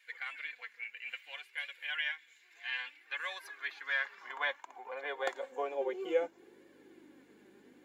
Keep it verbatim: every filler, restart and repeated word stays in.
the country, like in the, in the forest kind of area, and the roads which were we were when we were going over here,